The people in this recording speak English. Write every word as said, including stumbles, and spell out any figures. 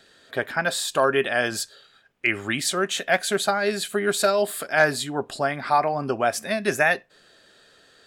kind of started as a research exercise for yourself as you were playing HODL in the West End. Is that